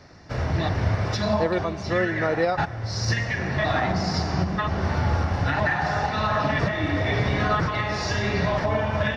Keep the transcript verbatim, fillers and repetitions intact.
Everyone's dream, no doubt. Second place.